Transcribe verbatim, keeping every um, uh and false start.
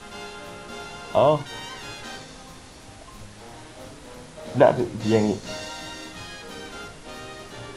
اه لا، ب- يعني